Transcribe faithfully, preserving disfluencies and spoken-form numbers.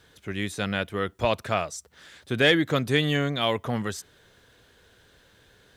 Producer Network podcast. Today we're continuing our conversation.